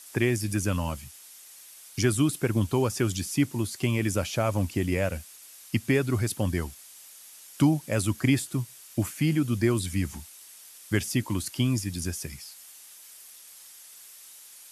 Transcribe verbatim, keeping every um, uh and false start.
treze, dezenove. Jesus perguntou a seus discípulos quem eles achavam que ele era, e Pedro respondeu: Tu és o Cristo, o Filho do Deus vivo. Versículos quinze e dezesseis.